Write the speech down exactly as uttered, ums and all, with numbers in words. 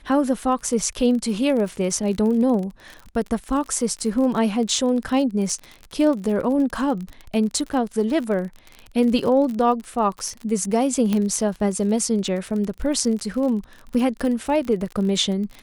How the foxes came to hear of this I don't know, but the foxes to whom I had shown kindness killed their own cub and took out the liver, and the old dog fox, disguising himself as a messenger from the person to whom we had confided the commission,